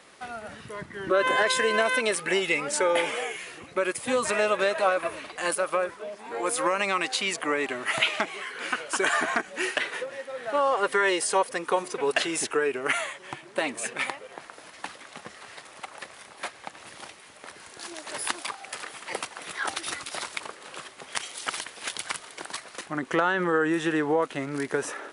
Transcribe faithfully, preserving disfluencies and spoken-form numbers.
but actually nothing is bleeding. So, but it feels a little bit I've, as if I was running on a cheese grater. So, well, a very soft and comfortable cheese grater. Thanks. On a climb we're usually walking because